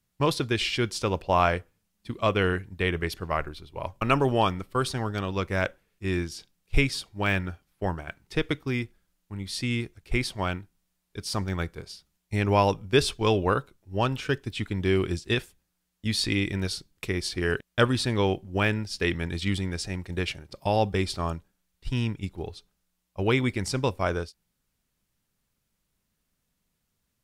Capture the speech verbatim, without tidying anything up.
most of this should still apply to other database providers as well. Number one, the first thing we're going to look at is case when format. Typically, when you see a case when, it's something like this. And while this will work, one trick that you can do is if you see in this case here, every single when statement is using the same condition. It's all based on team equals. A way we can simplify this